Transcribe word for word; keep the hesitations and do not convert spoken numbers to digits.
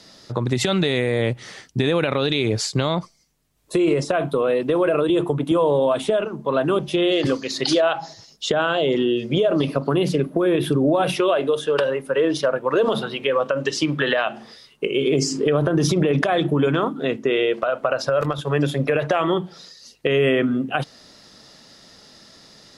La competición de, de Débora Rodríguez, ¿no? Sí, exacto. Eh, Débora Rodríguez compitió ayer por la noche, lo que sería ya el viernes japonés, el jueves uruguayo. Hay doce horas de diferencia, recordemos, así que es bastante simple la es, es bastante simple el cálculo, ¿no? Este, para, para saber más o menos en qué hora estamos. Eh,